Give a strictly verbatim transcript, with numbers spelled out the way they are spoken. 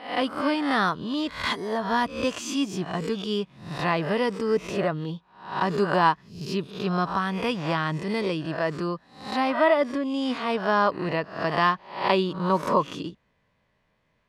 ꯑꯩꯈꯣꯏꯅ ꯃꯤ ꯊꯜꯂꯕ taxi jeep ꯑꯗꯨꯒꯤ ꯗ꯭ꯔꯥꯏꯕꯔ ꯑꯗꯨ ꯊꯤꯔꯝꯃꯤ ꯑꯗꯨꯒ ꯖꯤꯞꯀꯤ ꯃꯄꯥꯟꯗ ꯌꯥꯟꯗꯨꯅ ꯂꯩꯔꯤꯕ ꯑꯗꯨ ꯗ꯭ꯔꯥꯏꯕꯔ ꯑꯗꯨꯅꯤ ꯍꯥꯏꯕ ꯎꯔꯛꯄꯗ ꯑꯩ ꯅꯣꯛꯊꯣꯛꯈꯤ ꯫